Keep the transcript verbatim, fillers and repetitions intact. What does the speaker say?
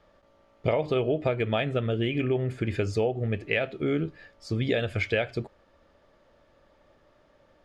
Braucht Europa gemeinsame Regelungen für die Versorgung mit Erdöl sowie eine verstärkte